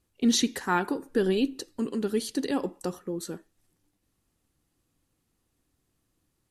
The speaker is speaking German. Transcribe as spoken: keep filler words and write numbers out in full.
In Chicago berät und unterrichtet er Obdachlose.